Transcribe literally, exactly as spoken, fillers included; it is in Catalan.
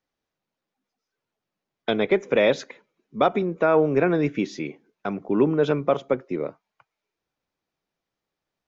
En aquest fresc va pintar un gran edifici, amb columnes en perspectiva.